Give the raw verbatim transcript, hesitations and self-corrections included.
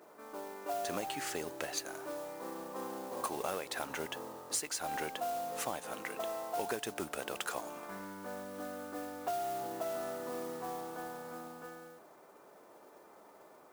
To make you feel better, call oh eight hundred, six hundred, five hundred or go to bupa dot com.